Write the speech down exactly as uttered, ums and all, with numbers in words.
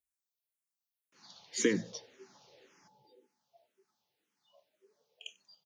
sept,